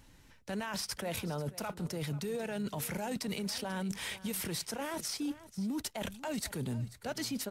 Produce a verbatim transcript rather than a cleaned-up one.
Daarnaast krijg je dan het trappen tegen deuren of ruiten inslaan. Je frustratie moet eruit kunnen. Dat is iets